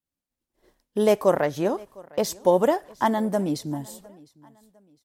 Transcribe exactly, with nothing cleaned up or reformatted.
L'ecoregió és pobra en endemismes.